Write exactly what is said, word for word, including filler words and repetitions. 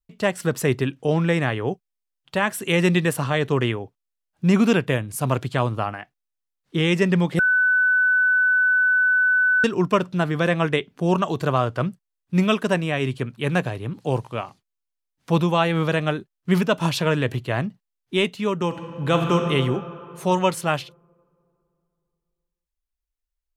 Tax വെബ്സൈറ്റിൽ ഓൺലൈനായോ tax ഏജന്റിന്റെ സഹായത്തോടെയോ നികുതി return സമർപ്പിക്കാവുന്നതാണ്. Agent മുഖേന ഉൾപ്പെടുത്തുന്ന വിവരങ്ങളുടെ പൂർണ്ണ ഉത്തരവാദിത്തം നിങ്ങൾക്ക് തന്നെയായിരിക്കും എന്ന കാര്യം ഓർക്കുക. പൊതുവായ വിവരങ്ങൾ വിവിധ ഭാഷകളിൽ ലഭിക്കാൻ A T O dot gov dot A U forward slash